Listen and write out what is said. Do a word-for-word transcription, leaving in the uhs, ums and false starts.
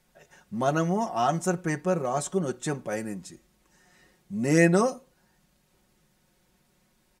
మనము answer paper రాసుకుని వచ్చాం పైనుంచి. నేను